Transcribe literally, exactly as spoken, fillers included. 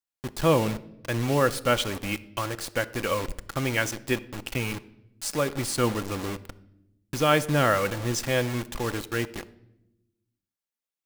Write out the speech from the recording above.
The tone, and more especially the unexpected oath, coming as it did from Cain, slightly sobered Leloup. His eyes narrowed, and his hand moved toward his rapier.